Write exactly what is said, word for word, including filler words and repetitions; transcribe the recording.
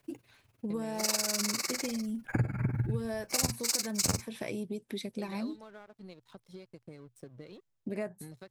تمام. وإيه تاني؟ وطبعًا سُكّر ده متوفّر في أي بيت بشكل إيه ده أول عام. مرّة أعرف إن بيتحط فيها كاكاو تصدّقي؟ بجد. أنا فاك